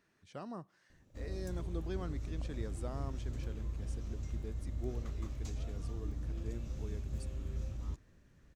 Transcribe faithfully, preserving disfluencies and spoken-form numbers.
שמה אנחנו מדברים על מקרים של יזם שמשלם כסף לפקידי ציבור נגיד כדי שיעזרו לו לקדם פרויקט מסוים.